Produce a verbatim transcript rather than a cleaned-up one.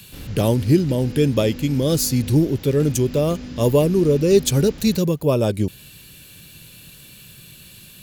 Downhill mountain બાઇકિંગમાં સીધું ઉતરણ જોતાં અવાનું હૃદય ઝડપથી ધબકવા લાગ્યું.